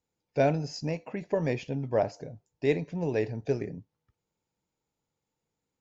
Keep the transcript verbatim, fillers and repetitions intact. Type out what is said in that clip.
Found in the Snake Creek Formation of Nebraska, dating from the late Hemphillian.